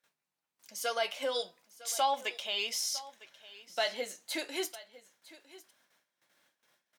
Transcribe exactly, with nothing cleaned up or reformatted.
So, like, he'll so, like, solve, he'll the case, solve the case, but his... To, his, but his, to, his